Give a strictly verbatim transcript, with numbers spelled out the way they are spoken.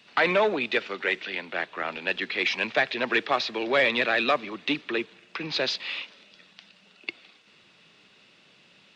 I know we differ greatly in background and education. In fact, in every possible way, and yet I love you deeply, Princess.